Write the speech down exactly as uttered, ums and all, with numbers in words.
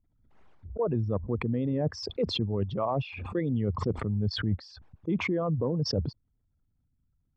What is up, Wikimaniacs? It's your boy Josh, bringing you a clip from this week's Patreon bonus episode.